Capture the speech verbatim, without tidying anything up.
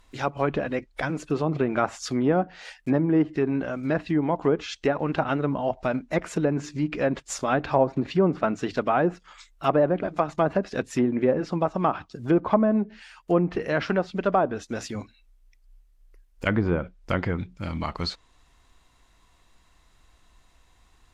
Ich habe heute einen ganz besonderen Gast zu mir, nämlich den äh, Matthew Mockridge, der unter anderem auch beim Excellence Weekend zwanzig vierundzwanzig dabei ist. Aber er wird einfach mal selbst erzählen, wer er ist und was er macht. Willkommen und äh, schön, dass du mit dabei bist, Matthew. Danke sehr. Danke, äh, Markus.